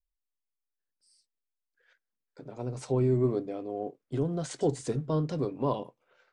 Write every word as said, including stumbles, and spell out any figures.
なかなかそういう部分で、あの、いろんなスポーツ全般多分、まあ、